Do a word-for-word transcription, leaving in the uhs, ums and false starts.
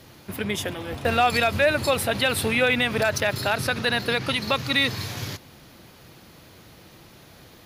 Information हो तो लो वीरा बिल्कुल सज्जल सूई हुई ने वीरा चेक कर सकते हैं। तो देखो जी बकरी